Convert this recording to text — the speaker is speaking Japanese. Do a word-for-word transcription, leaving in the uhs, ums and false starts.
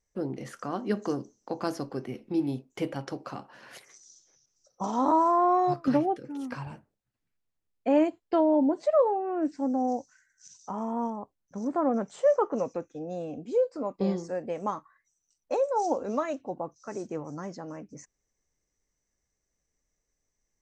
るんですか？よくご家族で見に行ってたとか、ああ、若いどうだ時から。えーっと、もちろん、その、ああ、どうだろうな、中学の時に美術のうん、点数で、まあ、絵の上手い子ばっかりではないじゃないです